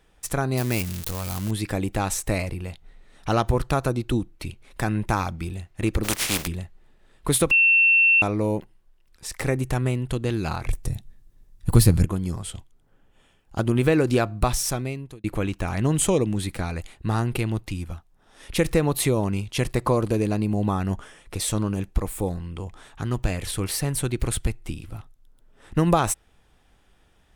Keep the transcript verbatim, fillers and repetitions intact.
straneamento alla musicalità sterile, alla portata di tutti, cantabile, riproducibile. Questo allo screditamento dell'arte, e questo è vergognoso, ad un livello di abbassamento di qualità, e non solo musicale, ma anche emotiva. Certe emozioni, certe corde dell'animo umano, che sono nel profondo, hanno perso il senso di prospettiva. Non basta